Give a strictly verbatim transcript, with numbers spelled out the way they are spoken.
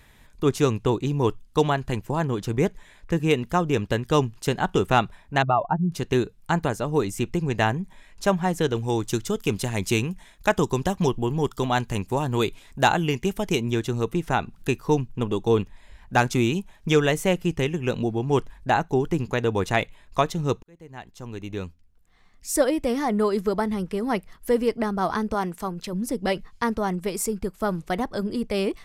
Tổ trưởng Tổ Y một, Công an thành phố Hà Nội cho biết, thực hiện cao điểm tấn công, trấn áp tội phạm, đảm bảo an ninh trật tự, an toàn xã hội dịp Tết Nguyên đán. Trong hai giờ đồng hồ trực chốt kiểm tra hành chính, các tổ công tác một bốn một Công an thành phố Hà Nội đã liên tiếp phát hiện nhiều trường hợp vi phạm kịch khung nồng độ cồn. Đáng chú ý, nhiều lái xe khi thấy lực lượng một bốn một đã cố tình quay đầu bỏ chạy, có trường hợp gây tai nạn cho người đi đường. Sở Y tế Hà Nội vừa ban hành kế hoạch về việc đảm bảo an toàn phòng chống dịch bệnh, an toàn vệ sinh thực phẩm và đáp ứng y tế